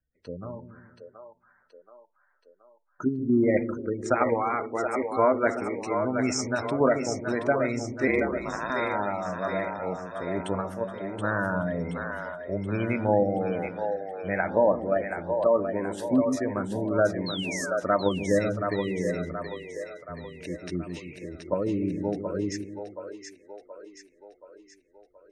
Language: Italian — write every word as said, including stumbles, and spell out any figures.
no? Quindi ecco, pensavo a qualche cosa che, che non mi snatura completamente, ma vabbè, ho avuto una fortuna e un minimo me la godo, ecco, mi tolgo lo sfizio, ma nulla di stravolgente che, che, che, che poi, poi